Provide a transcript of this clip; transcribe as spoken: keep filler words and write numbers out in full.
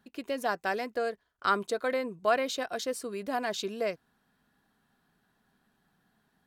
कितें जातालें तर आमचे कडेन बरेशे अशे सुविधा नाशिल्ले.